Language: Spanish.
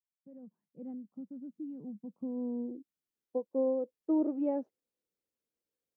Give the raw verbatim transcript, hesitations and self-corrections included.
Pero eran cosas así un poco poco turbias.